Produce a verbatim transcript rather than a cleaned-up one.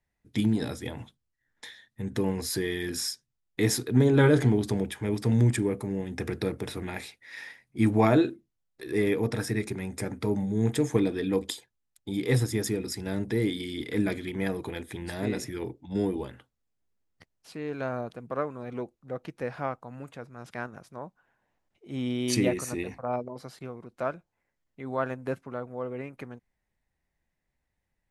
tímidas, digamos. Entonces, es, me- la verdad es que me gustó mucho, me gustó mucho igual como interpretó el personaje. Igual, eh, otra serie que me encantó mucho fue la de Loki. Y esa sí ha sido alucinante y el lagrimeado con el final ha Sí, sido muy bueno. sí, la temporada uno de Lo- Loki te dejaba con muchas más ganas, ¿no? Y ya Sí, con la sí. temporada dos ha sido brutal. Igual en Deadpool and Wolverine, que me